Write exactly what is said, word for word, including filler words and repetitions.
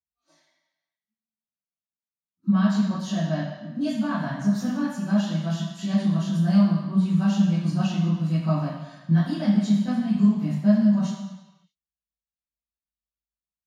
Macie potrzebę, nie z badań, z obserwacji waszych, waszych przyjaciół, waszych znajomych, ludzi w waszym wieku, z waszej grupy wiekowej, na ile bycie w pewnej grupie, w pewnym właśnie